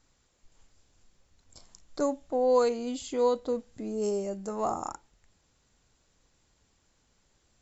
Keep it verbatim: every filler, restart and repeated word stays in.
тупой и еще тупее два